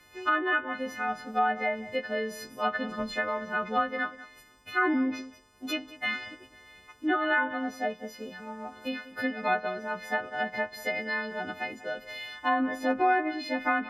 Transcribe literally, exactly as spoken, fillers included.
And that was just hard to widen because I couldn't concentrate on myself wide enough. And did, not allowed on the sofa, sweetheart. You couldn't advise I was upset, I kept sitting there and on my Facebook. Um, so Brian was just a fan.